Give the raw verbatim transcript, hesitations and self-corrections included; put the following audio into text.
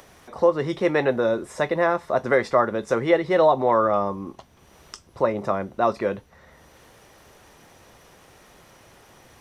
Closer, he came in in the second half at the very start of it, so he had he had a lot more um, playing time. That was good.